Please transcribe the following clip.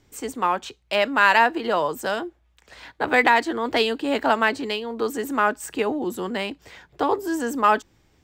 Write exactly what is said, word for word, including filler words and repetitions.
Esse esmalte é maravilhosa. Na verdade, eu não tenho que reclamar de nenhum dos esmaltes que eu uso, né? Todos os esmaltes